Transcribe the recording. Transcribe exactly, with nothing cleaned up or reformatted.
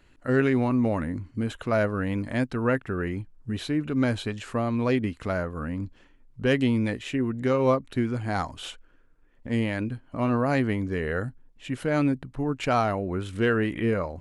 Early one morning, Miss Clavering at the rectory received a message from Lady Clavering, begging that she would go up to the house, and, on arriving there, she found that the poor child was very ill.